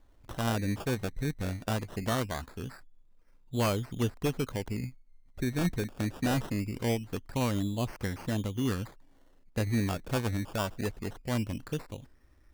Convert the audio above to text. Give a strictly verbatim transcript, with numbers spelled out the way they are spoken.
clad in silver paper out of cigar boxes, was, with difficulty, prevented from smashing the old Victorian lustre chandeliers, that he might cover himself with resplendent crystal.